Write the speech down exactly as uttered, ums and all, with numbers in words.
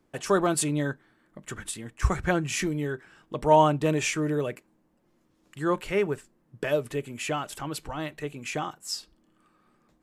Uh, Troy Brown Senior, or Troy Brown Senior, Troy Brown Junior, LeBron, Dennis Schroeder, like, you're okay with Bev taking shots, Thomas Bryant taking shots.